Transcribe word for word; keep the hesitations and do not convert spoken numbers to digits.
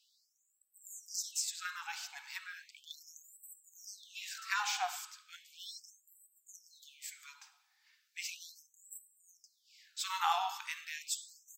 zu seiner Rechten im Himmel diese Herrschaft prüfen wird. Nicht, sondern auch in der Zukunft.